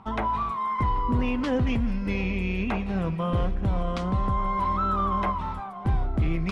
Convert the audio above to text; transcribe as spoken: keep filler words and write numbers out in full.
നിനവിന്നീനമാകാം.